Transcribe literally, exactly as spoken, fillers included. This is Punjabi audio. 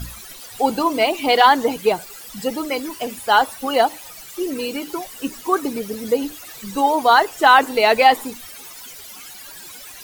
ਉਦੋਂ ਮੈਂ ਹੈਰਾਨ ਰਹਿ ਗਿਆ ਜਦੋਂ ਮੈਨੂੰ ਅਹਿਸਾਸ ਹੋਇਆ ਕਿ ਮੇਰੇ ਤੋਂ ਇੱਕੋ ਡਿਲੀਵਰੀ ਲਈ ਦੋ ਵਾਰ ਚਾਰਜ ਲਿਆ ਗਿਆ ਸੀ।